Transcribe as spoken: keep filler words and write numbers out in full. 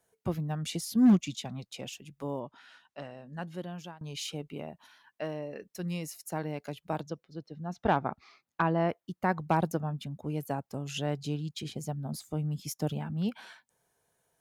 powinnam się smucić, a nie cieszyć, bo nadwyrężanie siebie to nie jest wcale jakaś bardzo pozytywna sprawa. Ale i tak bardzo Wam dziękuję za to, że dzielicie się ze mną swoimi historiami.